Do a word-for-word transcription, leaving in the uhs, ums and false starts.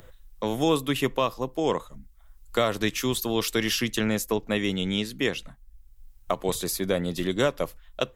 В воздухе пахло порохом. Каждый чувствовал, что решительное столкновение неизбежно. А после свидания делегатов от